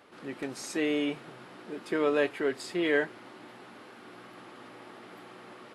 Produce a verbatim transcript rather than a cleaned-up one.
You can see the two electrodes here.